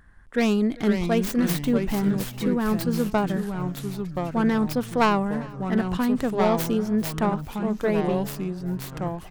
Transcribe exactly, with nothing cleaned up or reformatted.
Drain and Drain place in a stew pan with two ounces of butter, one ounce of flour, and a pint of well-seasoned stock or gravy.